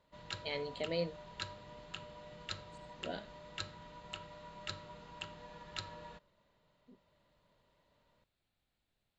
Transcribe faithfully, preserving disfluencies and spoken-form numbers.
يعني كمان بقى.